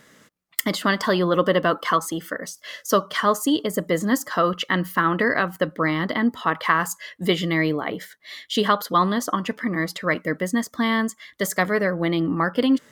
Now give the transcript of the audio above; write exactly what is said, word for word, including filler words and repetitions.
I just want to tell you a little bit about Kelsey first. So Kelsey is a business coach and founder of the brand and podcast Visionary Life. She helps wellness entrepreneurs to write their business plans, discover their winning marketing